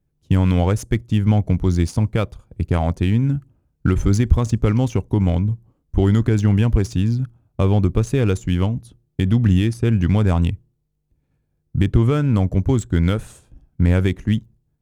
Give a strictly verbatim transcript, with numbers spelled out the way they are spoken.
qui en ont respectivement composé cent quatre et quarante et un, le faisaient principalement sur commande, pour une occasion bien précise, avant de passer à la suivante et d'oublier celle du mois dernier. Beethoven n'en compose que neuf, mais avec lui,